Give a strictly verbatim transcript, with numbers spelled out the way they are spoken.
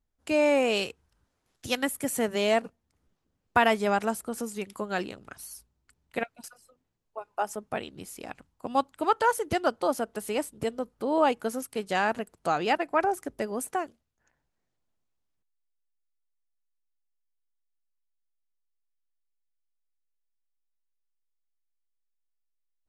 que tienes que ceder para llevar las cosas bien con alguien más. Creo que eso es un buen paso para iniciar. ¿Cómo, cómo te vas sintiendo tú? O sea, ¿te sigues sintiendo tú? ¿Hay cosas que ya re- todavía recuerdas que te gustan?